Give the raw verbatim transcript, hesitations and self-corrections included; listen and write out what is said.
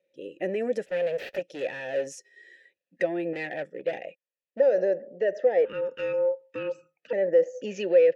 And they were defining sticky as going there every day. No, the, that's right. There's kind of this easy way of